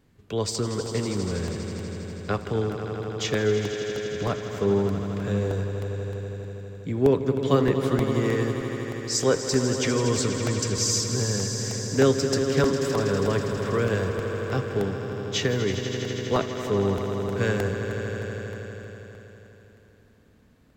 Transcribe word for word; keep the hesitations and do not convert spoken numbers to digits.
Blossom anywhere. Apple, cherry, blackthorn, pear. You walked the planet for a year, slept in the jaws of winter's snare, knelt at a campfire like a prayer. Apple, cherry, blackthorn, pear.